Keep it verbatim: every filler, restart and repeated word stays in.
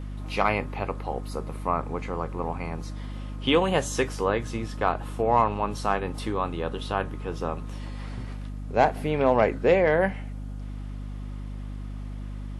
giant pedipalps at the front, which are like little hands. He only has six legs. He's got four on one side and two on the other side because um, that female right there